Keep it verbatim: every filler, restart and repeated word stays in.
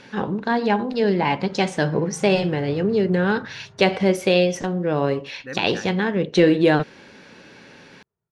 Hổng có giống như là nó cho sở hữu xe mà là giống như nó cho thuê xe xong rồi Đếm chạy cho chạy. nó rồi trừ giờ.